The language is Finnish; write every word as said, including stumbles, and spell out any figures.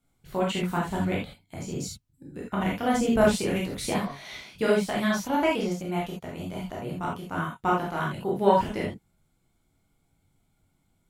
Fortune viisisataa, siis amerikkalaisia pörssiyrityksiä, joissa ihan strategisesti merkittäviin tehtäviin palkitaan, palkataan niin kuin vuokratyön